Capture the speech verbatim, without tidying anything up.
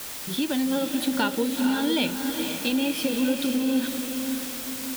কি মানে ধরো কিছু কাপড় কিনে আনলে, এনে সেগুলো তুমি